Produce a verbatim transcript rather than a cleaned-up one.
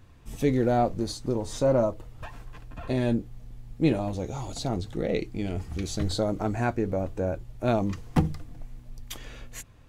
figured out this little setup, and you know, I was like, oh, it sounds great, you know, these things. So I'm, I'm happy about that. Um,